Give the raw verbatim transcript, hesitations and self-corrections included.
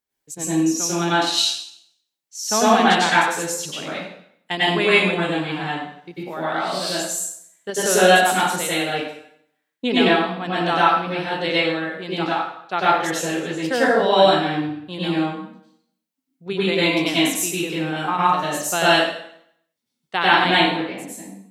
and so much, so much access to joy, and, and way more than we had before all of this. this so, so that's not to say, like, you know, you know when, when the doc, we had the day where you know, doc, doctor said it was incurable, and I'm, you know, weeping and can't speak in the office, but that night we're dancing.